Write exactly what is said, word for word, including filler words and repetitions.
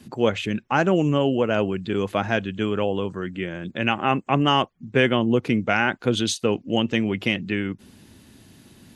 question. I don't know what I would do if I had to do it all over again. And I, I'm I'm not big on looking back because it's the one thing we can't do